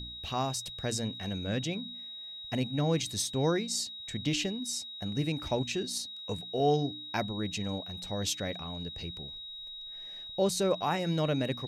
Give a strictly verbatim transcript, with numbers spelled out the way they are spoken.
past, present, and emerging, and acknowledge the stories, traditions, and living cultures of all Aboriginal and Torres Strait Islander people. Also, I am not a medical